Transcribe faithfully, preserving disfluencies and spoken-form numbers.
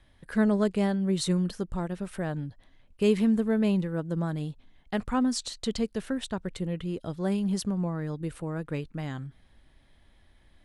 The colonel again resumed the part of a friend, gave him the remainder of the money, and promised to take the first opportunity of laying his memorial before a great man.